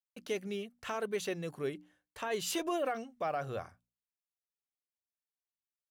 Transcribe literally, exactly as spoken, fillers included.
बे केकनि थार बेसेननिख्रुइ थाइसेबो रां बारा होआ।